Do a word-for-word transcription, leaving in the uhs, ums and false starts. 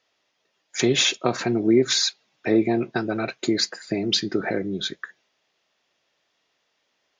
Fish often weaves pagan and anarchist themes into her music.